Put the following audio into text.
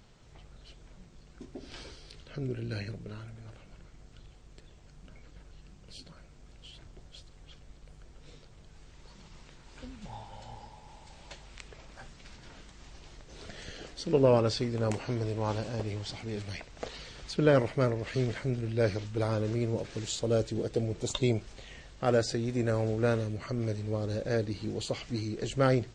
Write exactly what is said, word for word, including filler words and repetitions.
الحمد لله رب العالمين الرحمن صلى الله على سيدنا محمد وعلى آله وصحبه أجمعين. بسم الله الرحمن الرحيم. الحمد لله رب العالمين، وأفضل الصلاة وأتم التسليم على سيدنا ومولانا محمد وعلى آله وصحبه أجمعين.